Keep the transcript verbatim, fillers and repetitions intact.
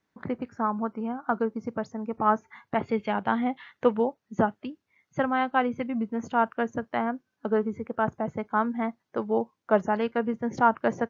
मुख्तलिफ इक़साम होती है। अगर किसी पर्सन के पास पैसे ज़्यादा हैं तो वो ज़ाती सरमायाकारी से भी बिज़नेस स्टार्ट कर सकता है। अगर किसी के पास पैसे कम हैं तो वो कर्जा लेकर बिज़नेस स्टार्ट कर सकता है।